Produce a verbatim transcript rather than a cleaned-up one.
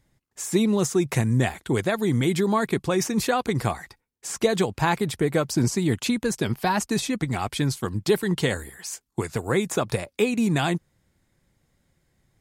Seamlessly connect with every major marketplace and shopping cart. Schedule package pickups and see your cheapest and fastest shipping options from different carriers with rates up to eighty-nine